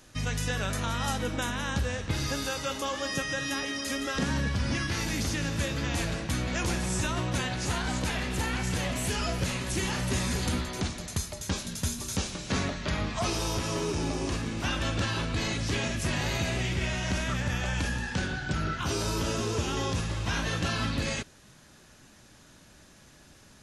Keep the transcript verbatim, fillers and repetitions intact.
Like said on automatic, another moment of the life dramatic. You really should have been there. It was so fantastic, fantastic, so fantastic. Oh, I'm about to get taken. Oh, I'm about to